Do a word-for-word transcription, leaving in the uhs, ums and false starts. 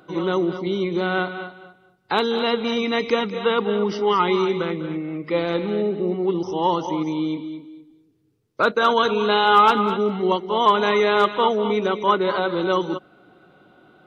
يغنوا فيها الذين كذبوا شعيبا كانوا هم الخاسرين فتولى عنهم وقال يا قوم لقد أبلغت